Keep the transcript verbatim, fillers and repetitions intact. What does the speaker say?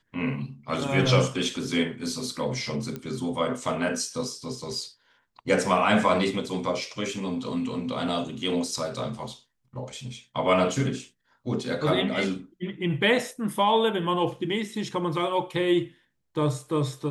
Hm. Also Äh, wirtschaftlich gesehen ist es, glaube ich, schon, sind wir so weit vernetzt, dass, dass das jetzt mal einfach nicht mit so ein paar Sprüchen und, und, und einer Regierungszeit einfach, glaube ich nicht. Aber natürlich, gut, er Also kann, im, also, im, im im besten Falle, wenn man optimistisch, kann man sagen, okay, dass, dass,